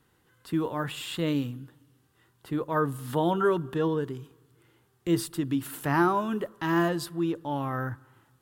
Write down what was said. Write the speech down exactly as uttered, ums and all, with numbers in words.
to our shame, to our vulnerability, is to be found as we are